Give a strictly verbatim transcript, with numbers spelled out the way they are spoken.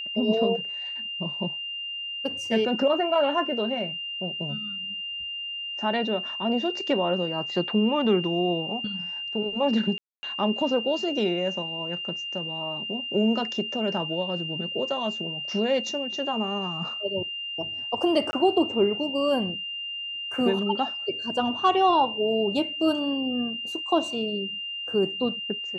오, 엄청, 어, 그치. 약간 그런 생각을 하기도 해. 어, 어. 음, 잘해줘요. 아니, 솔직히 말해서, 야, 진짜 동물들도, 어? 음. 동물들 암컷을 꼬시기 위해서 약간 진짜 막, 어? 온갖 깃털을 다 모아가지고 몸에 꽂아가지고 막 구애의 춤을 추잖아. 맞아, 맞아. 어, 근데 그것도 결국은 그 화, 외모인가? 가장 화려하고 예쁜 수컷이 그 또 그치.